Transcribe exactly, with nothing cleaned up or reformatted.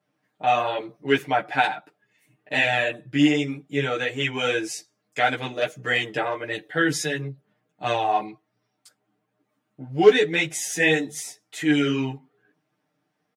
um, with my pap. And being, you know, that he was kind of a left brain dominant person, um, would it make sense to